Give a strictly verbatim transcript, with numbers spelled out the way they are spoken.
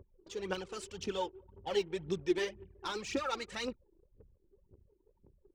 Manifesto ছিল অনেক বিদ্যুৎ দিবে। আই এম শিওর, আমি থ্যাংক